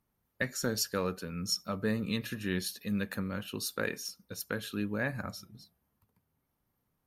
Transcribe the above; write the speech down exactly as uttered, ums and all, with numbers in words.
Exoskeletons are being introduced in the commercial space, especially warehouses.